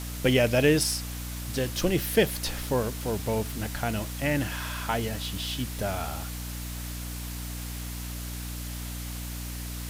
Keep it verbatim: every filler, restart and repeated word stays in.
But yeah, that is the twenty-fifth for, for both Nakano and Hayashishita.